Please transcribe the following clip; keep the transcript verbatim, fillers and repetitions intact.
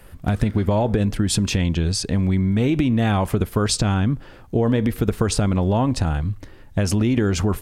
I think we've all been through some changes, and we maybe now for the first time, or maybe for the first time in a long time, as leaders, we're